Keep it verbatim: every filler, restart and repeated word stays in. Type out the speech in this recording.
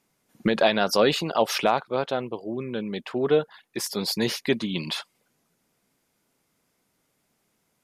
Mit einer solchen auf Schlagwörtern beruhenden Methode ist uns nicht gedient.